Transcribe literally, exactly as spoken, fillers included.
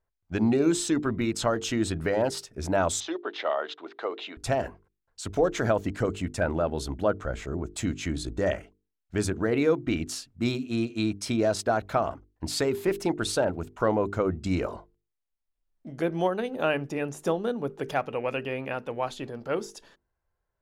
The new SuperBeets Heart Chews Advanced is now supercharged with C O Q ten. Support your healthy C O Q ten levels and blood pressure with two chews a day. Visit RadioBeets, B E E T S dot com and save fifteen percent with promo code DEAL. Good morning, I'm Dan Stillman with the Capital Weather Gang at the Washington Post.